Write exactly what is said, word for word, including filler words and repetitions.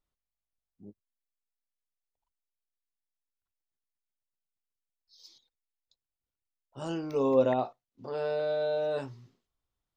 Allora, eh,